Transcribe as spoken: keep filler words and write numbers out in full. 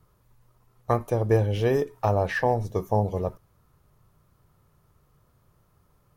Unterberger a la chance de vendre la